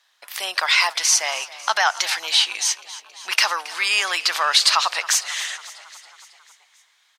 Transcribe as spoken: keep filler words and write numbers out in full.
think or have to say about different issues. We cover really diverse topics.